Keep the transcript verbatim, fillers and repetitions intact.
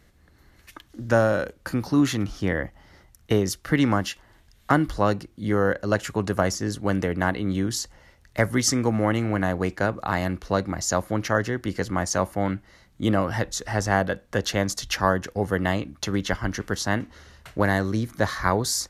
The conclusion here is pretty much unplug your electrical devices when they're not in use. Every single morning when I wake up, I unplug my cell phone charger because my cell phone, you know, has, has had the chance to charge overnight to reach one hundred percent. When I leave the house,